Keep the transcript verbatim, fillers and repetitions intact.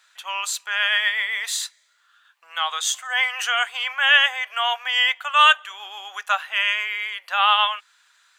space. Now the stranger he made no meekle ado with the hay down.